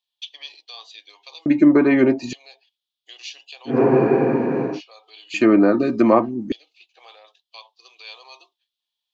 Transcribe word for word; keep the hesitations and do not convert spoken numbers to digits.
gibi dans ediyorum falan. Bir gün böyle yöneticimle görüşürken o böyle bir şey önerdi. Dedim abi benim fikrim, hani artık patladım, dayanamadım.